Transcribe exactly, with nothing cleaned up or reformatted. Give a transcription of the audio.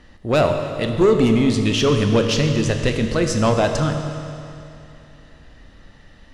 Well, it will be amusing to show him what changes have taken place in all that time.